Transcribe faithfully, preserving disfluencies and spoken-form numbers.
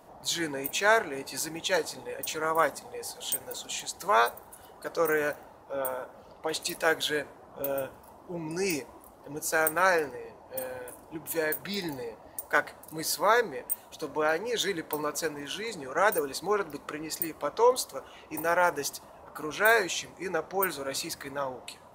Джина и Чарли, эти замечательные, очаровательные совершенно существа, которые э, почти так же э, умны, эмоциональные, э, любвеобильные, как мы с вами, чтобы они жили полноценной жизнью, радовались, может быть, принесли потомство и на радость окружающим, и на пользу российской науке.